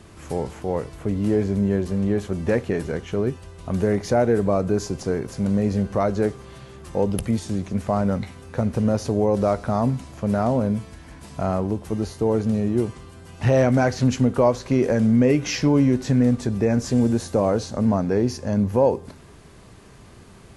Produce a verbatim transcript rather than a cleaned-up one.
for, for, for years and years and years, for decades actually. I'm very excited about this. It's, a, it's an amazing project. All the pieces you can find on cantamessa world dot com for now, and uh, look for the stores near you. Hey, I'm Maxim Chmerkovskiy, and make sure you tune in to Dancing with the Stars on Mondays and vote.